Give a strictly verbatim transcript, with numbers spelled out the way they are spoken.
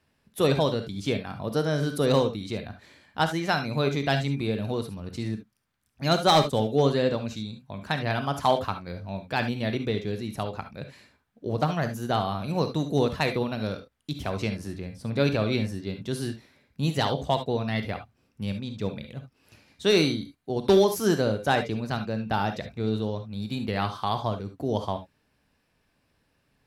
最后的底线啊，我、哦、真的是最后的底线啊。啊，实际上你会去担心别人或者什么的，其实你要知道走过这些东西，哦，看起来他妈超扛的，哦，干你娘，林北觉得自己超扛的，我当然知道啊，因为我度过太多那个一条线的时间。什么叫一条线的时间？就是你只要跨过那一条，你的命就没了。所以我多次的在节目上跟大家讲，就是说你一定得要好好的过好